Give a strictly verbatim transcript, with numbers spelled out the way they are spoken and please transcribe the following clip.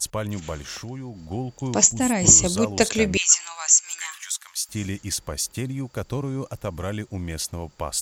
спальню большую, гулкую, Постарайся, пустую будь так любезен у вас меня. В стиле и с постелью, которую отобрали у местного пастора.